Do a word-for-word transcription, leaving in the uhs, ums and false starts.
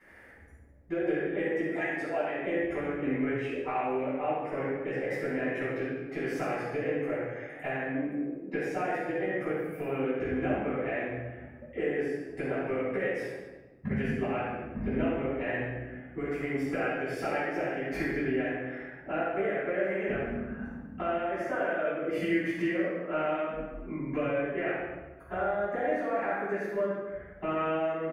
The, the, it depends on an input in which our output is exponential to, to the size of the input. And the size of the input for the number n is the number of bits, which is like the number n, which means that the size is actually two to the n. Uh, but yeah, but I mean, you know, uh, it's not a, a huge deal, uh, but yeah, uh, that is all I have for this one. Um,